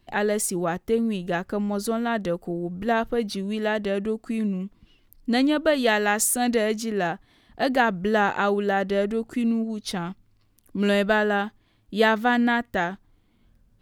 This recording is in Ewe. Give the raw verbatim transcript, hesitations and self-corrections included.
ale si wòate ŋui, gake mɔzɔla ɖe ko wòbla eƒe dziwui la ɖe eɖokui nu. Nenye be ya la sẽ ɖe edzi la, egabla awu la ɖe eɖokui nu wu tsã. Mlɔeba la, ya va na ta.